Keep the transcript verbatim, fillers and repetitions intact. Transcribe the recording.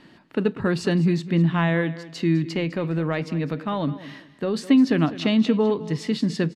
for the person who's been hired to take over the writing of a column. Those things are not changeable. Decisions have